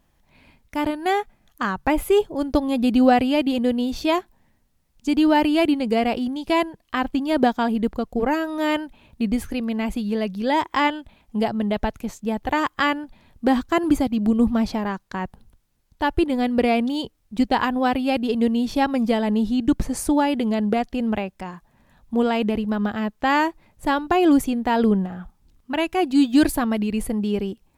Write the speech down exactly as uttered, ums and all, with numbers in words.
Karena apa sih untungnya jadi waria di Indonesia? Jadi waria di negara ini kan artinya bakal hidup kekurangan, didiskriminasi gila-gilaan, nggak mendapat kesejahteraan, bahkan bisa dibunuh masyarakat. Tapi dengan berani, jutaan waria di Indonesia menjalani hidup sesuai dengan batin mereka. Mulai dari Mama Atta sampai Lucinta Luna. Mereka jujur sama diri sendiri.